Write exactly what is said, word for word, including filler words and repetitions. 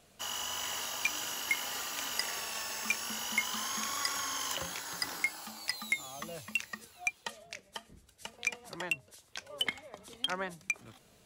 Amen. Amen.